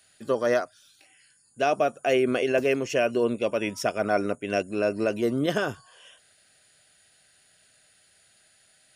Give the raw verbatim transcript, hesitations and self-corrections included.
ito. Kaya dapat ay mailagay mo siya doon, kapatid, sa kanal na pinaglaglagyan niya.